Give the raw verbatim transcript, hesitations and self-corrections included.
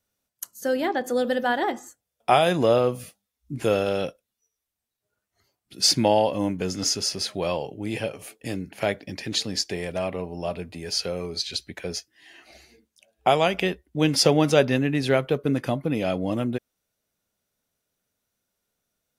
So yeah, that's a little bit about us. I love the small owned businesses as well. We have, in fact, intentionally stayed out of a lot of D S Os just because I like it when someone's identity is wrapped up in the company. I want them to